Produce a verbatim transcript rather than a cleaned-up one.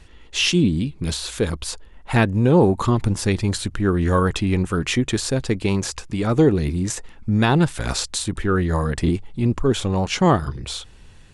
She, Miss Phipps, had no compensating superiority in virtue to set against the other lady's manifest superiority in personal charms.